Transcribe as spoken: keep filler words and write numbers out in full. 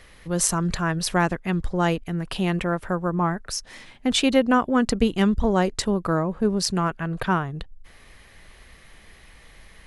was sometimes rather impolite in the candor of her remarks, and she did not want to be impolite to a girl who was not unkind.